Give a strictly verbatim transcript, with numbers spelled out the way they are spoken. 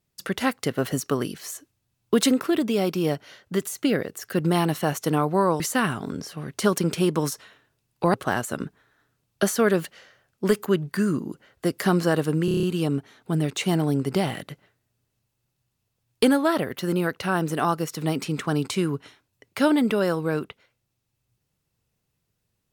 protective of his beliefs, which included the idea that spirits could manifest in our world through sounds or tilting tables or plasm, a sort of liquid goo that comes out of a medium when they're channeling the dead. In a letter to the New York Times in August of nineteen twenty-two, Conan Doyle wrote,